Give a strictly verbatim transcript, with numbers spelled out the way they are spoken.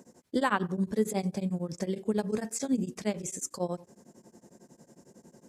L'album presenta inoltre le collaborazioni di Travis Scott.